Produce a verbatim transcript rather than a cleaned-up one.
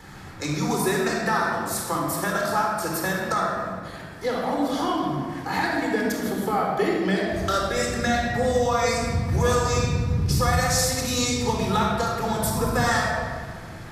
And you was in McDonald's from ten o'clock to ten thirty. Yeah, I was hungry. I had to get that two for five Big Mac. A Big Mac, boy. Really? Try that shit again. You gonna be locked up doing two to five.